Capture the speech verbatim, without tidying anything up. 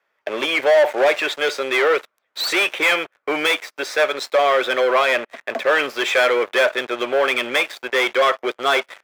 and leave off righteousness in the earth. Seek him who makes the seven stars in Orion, and turns the shadow of death into the morning, and makes the day dark with night.